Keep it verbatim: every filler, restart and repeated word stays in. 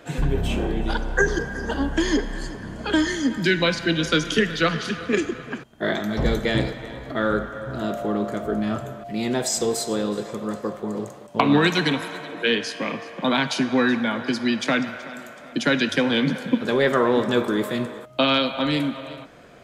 Maturity. Dude, my screen just says kick Josh. Alright, I'm gonna go get our uh, portal covered now. I need enough soul soil to cover up our portal. Hold I'm on. worried they're gonna f the base, bro. I'm actually worried now because we tried we tried to kill him. But then we have a rule of no griefing. Uh, I mean,